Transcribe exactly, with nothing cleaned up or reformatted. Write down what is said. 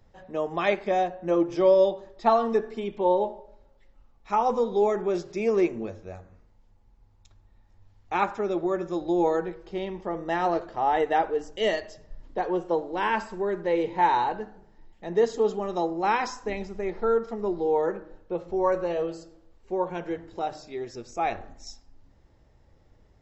no Micah, no Joel, telling the people how the Lord was dealing with them. After the word of the Lord came from Malachi, that was it. That was the last word they had. And this was one of the last things that they heard from the Lord before those four hundred plus years of silence.